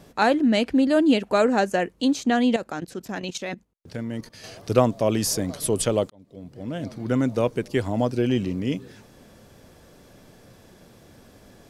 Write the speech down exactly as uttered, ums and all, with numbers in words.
այլ մեկ միլիոն երկու հարյուր հազար, ինչն անիրական ցուցանիշ է։ Թե մենք դրան տալիս ենք սոցիալական կոմպոնենտ, ուրեմն դա պետք է համադրելի լինի